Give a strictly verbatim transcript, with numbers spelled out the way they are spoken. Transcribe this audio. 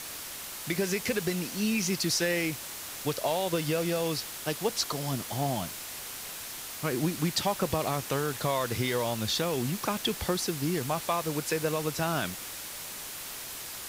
Because it could have been easy to say, with all the yo-yos, like, what's going on? Right? We, we talk about our third card here on the show. You got to persevere. My father would say that all the time.